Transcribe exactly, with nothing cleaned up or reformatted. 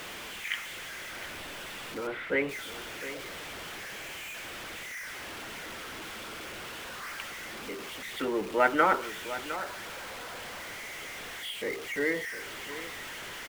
Nothing. Nothing. Just a little blood knot. Blood knot. Straight through. Straight through.